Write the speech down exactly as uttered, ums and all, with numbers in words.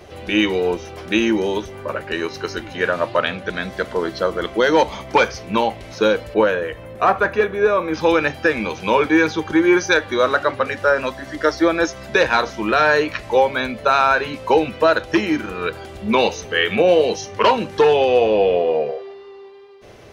Vivos, vivos, para aquellos que se quieran aparentemente aprovechar del juego, pues no se puede. Hasta aquí el video, mis jóvenes tecnos. No olviden suscribirse, activar la campanita de notificaciones, dejar su like, comentar y compartir. ¡Nos vemos pronto!